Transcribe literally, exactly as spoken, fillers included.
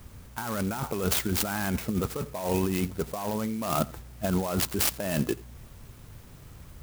Ironopolis resigned from the Football League the following month and was disbanded.